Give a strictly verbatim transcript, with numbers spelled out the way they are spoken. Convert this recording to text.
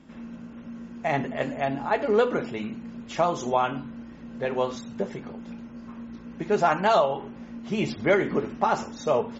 And, and, and I deliberately chose one that was difficult, because I know he's very good at puzzles. So